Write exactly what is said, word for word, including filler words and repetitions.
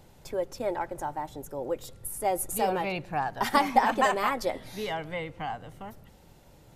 to attend Arkansas Fashion School, which says so much. We are very proud of her. I, I can imagine. We are very proud of her.